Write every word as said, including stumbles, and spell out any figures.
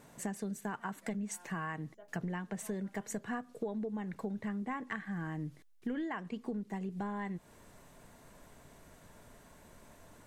ประชาชนชาวอัฟกานิสถานกําลังเผชิญกับสภาพความบ่มั่นคงทางด้านอาหารลุ้นหลังที่กลุ่มตาลิบาน